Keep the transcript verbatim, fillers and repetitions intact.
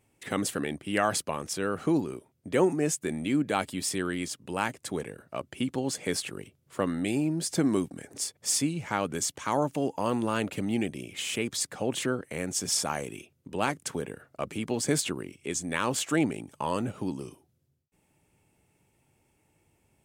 Comes from N P R sponsor Hulu. Don't miss the new docuseries Black Twitter, A People's History. From memes to movements, see how this powerful online community shapes culture and society. Black Twitter, A People's History is now streaming on Hulu.